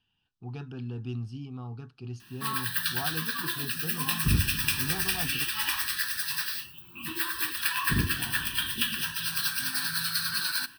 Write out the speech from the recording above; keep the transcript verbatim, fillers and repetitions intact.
وجاب بنزيما وجاب كريستيانو. وعلى ذكر كريستيانو ده ان هو طبعا